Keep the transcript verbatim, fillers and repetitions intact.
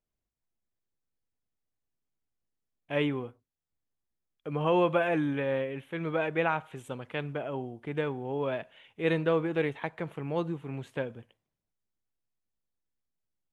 ايوه. ما هو بقى ال- الفيلم بقى بيلعب في الزمكان بقى وكده، وهو ايرين ده هو بيقدر يتحكم في الماضي وفي المستقبل.